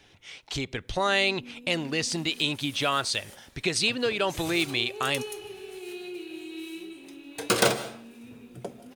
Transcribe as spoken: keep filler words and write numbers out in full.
Keep it playing and listen to Inky Johnson, because even though you don't believe me, I am